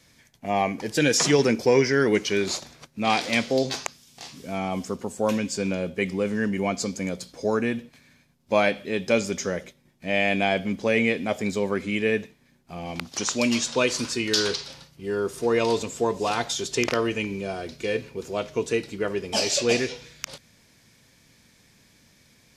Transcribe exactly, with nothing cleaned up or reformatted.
Um, it's in a sealed enclosure, which is not ample um, for performance in a big living room. You'd want something that's ported, but it does the trick. And I've been playing it, nothing's overheated. Um, just when you splice into your your four yellows and four blacks, just tape everything uh, good with electrical tape, keep everything isolated.